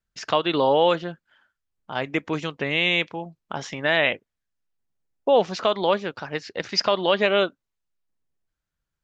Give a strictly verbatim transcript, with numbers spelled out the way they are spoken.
fiscal de loja. Aí depois de um tempo, assim, né? Pô, fiscal de loja, cara, esse- é fiscal de loja era